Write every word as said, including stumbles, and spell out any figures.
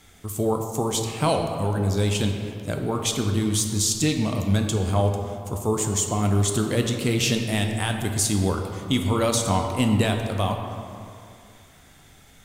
For First Help, an organization that works to reduce the stigma of mental health for first responders through education and advocacy work. You've heard us talk in depth about